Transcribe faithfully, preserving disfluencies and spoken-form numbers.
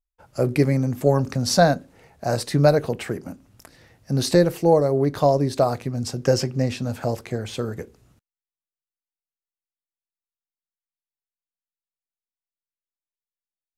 of giving informed consent as to medical treatment. In the state of Florida, we call these documents a designation of healthcare surrogate.